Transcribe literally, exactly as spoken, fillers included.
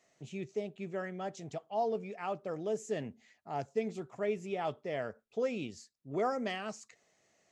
Hugh, thank you very much. And to all of you out there, listen, uh, things are crazy out there. Please wear a mask,